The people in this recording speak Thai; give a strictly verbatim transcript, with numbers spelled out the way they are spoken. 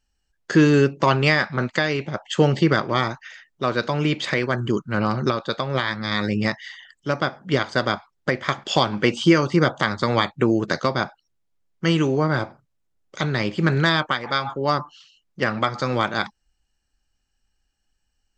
คือตอนเนี้ยมันใกล้แบบช่วงที่แบบว่าเราจะต้องรีบใช้วันหยุดนะเนาะเราจะต้องลางานอะไรเงี้ยแล้วแบบอยากจะแบบไปพักผ่อนไปเที่ยวที่แบบต่างจังหวัดดูแต่ก็แบบไม่รู้ว่าแบบอันไหนที่มันน่าไปบ้างเพราะว่าอย่างบางจังหวัดอะ